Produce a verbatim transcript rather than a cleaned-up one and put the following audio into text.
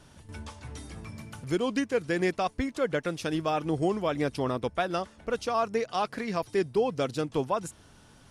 ਵਿਰੋਧੀ ਧਿਰ ਦੇ ਨੇਤਾ ਪੀਟਰ ਡਟਨ ਸ਼ਨੀਵਾਰ ਨੂੰ ਹੋਣ ਵਾਲੀਆਂ ਚੋਣਾਂ ਤੋਂ ਪਹਿਲਾਂ ਪ੍ਰਚਾਰ ਦੇ ਆਖਰੀ ਹਫ਼ਤੇ ਦੋ ਦਰਜਨ ਤੋਂ ਵੱਧ